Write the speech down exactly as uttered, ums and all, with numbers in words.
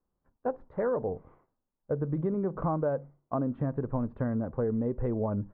That's terrible. At the beginning of combat on enchanted opponent's turn, that player may pay one.